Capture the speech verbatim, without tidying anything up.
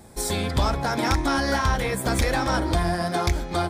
Sì, portami a ballare stasera Marlena, ma